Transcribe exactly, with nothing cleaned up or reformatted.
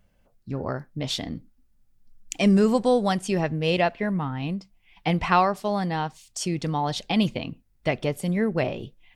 your mission. Immovable once you have made up your mind, and powerful enough to demolish anything that gets in your way